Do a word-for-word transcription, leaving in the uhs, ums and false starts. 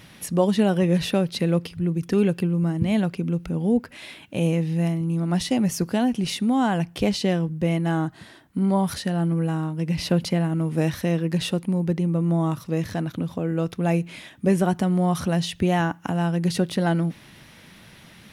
צבור של הרגשות שלא קיבלו ביטוי, לא קיבלו מענה, לא קיבלו פירוק, ואני ממש מסוקרנת לשמוע על הקשר בין המוח שלנו לרגשות שלנו, ואיך רגשות מעובדים במוח, ואיך אנחנו יכולות אולי בעזרת המוח להשפיע על הרגשות שלנו.